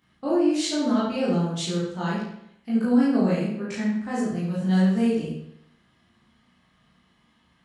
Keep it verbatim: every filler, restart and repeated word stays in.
"Oh, you shall not be alone," she replied, and going away returned presently with another lady.